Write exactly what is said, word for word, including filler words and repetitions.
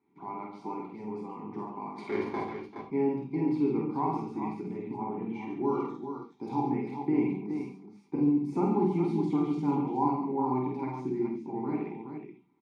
products like Amazon, Dropbox, Facebook, and into the processes that make modern industry work, that help make things, then suddenly Houston starts to sound a lot more like a tech city already.